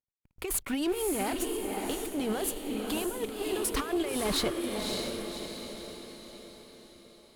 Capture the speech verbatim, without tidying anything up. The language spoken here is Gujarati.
કે સ્ટ્રીમિંગ એપ્સ એક દિવસ કેબલ ટીવીનું સ્થાન લઈ લેશે.